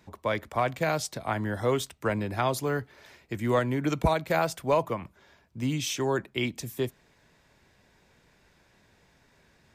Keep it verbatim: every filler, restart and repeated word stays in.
Bike Podcast. I'm your host, Brendan Hausler. If you are new to the podcast, welcome. These short eight to fifteen